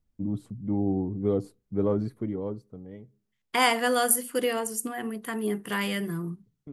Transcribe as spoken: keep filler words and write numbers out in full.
do, do Veloz- Velozes e Furiosos também. É, Velozes e Furiosos não é muito a minha praia, não.